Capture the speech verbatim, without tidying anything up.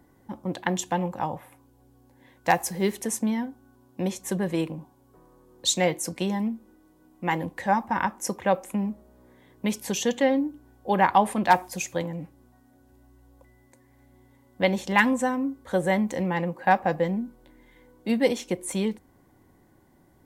und Anspannung auf. Dazu hilft es mir, mich zu bewegen, schnell zu gehen, meinen Körper abzuklopfen, mich zu schütteln oder auf und ab zu springen. Wenn ich langsam präsent in meinem Körper bin, übe ich gezielt